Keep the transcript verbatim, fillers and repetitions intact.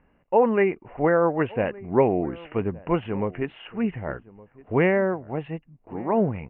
Only where was that rose for the bosom of his sweetheart? Where was it growing?